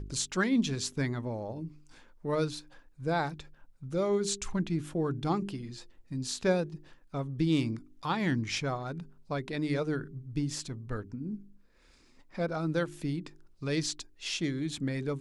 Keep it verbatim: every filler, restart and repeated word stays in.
The strangest thing of all was that those twenty-four donkeys, instead of being iron-shod like any other beast of burden, had on their feet laced shoes made of